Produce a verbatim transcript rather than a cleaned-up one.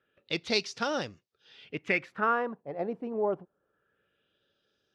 It takes time. It takes time, and anything worth